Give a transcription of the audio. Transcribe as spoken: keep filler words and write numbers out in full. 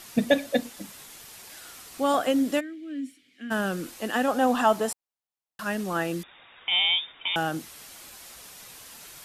Well, and there was, um, and I don't know how this timeline, um,